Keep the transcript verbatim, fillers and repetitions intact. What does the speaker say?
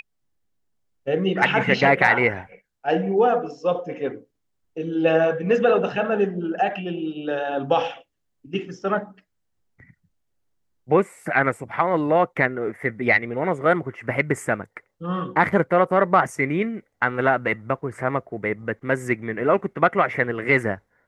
فاهمني؟ يبقى حد حد يشجعك يشجعك. عليها. ايوه بالظبط كده. ال- بالنسبه لو دخلنا للاكل ال- البحر، ليك في السمك؟ بص انا سبحان الله كان في يعني من وانا صغير ما كنتش بحب السمك. امم. اخر ثلاث اربع سنين انا لا بقيت باكل سمك وبقيت بتمزج منه. الاول كنت باكله عشان الغذاء،